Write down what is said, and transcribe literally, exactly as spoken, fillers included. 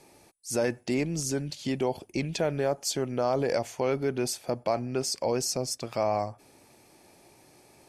Seitdem sind jedoch internationale Erfolge des Verbandes äußerst rar.